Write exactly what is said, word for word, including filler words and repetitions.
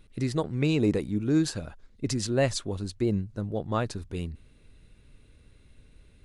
It is not merely that you lose her, it is less what has been than what might have been.